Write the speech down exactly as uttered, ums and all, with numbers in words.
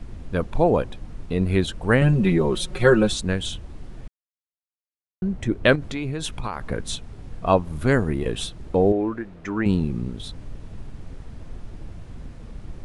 The poet, in his grandiose carelessness, to empty his pockets of various old dreams.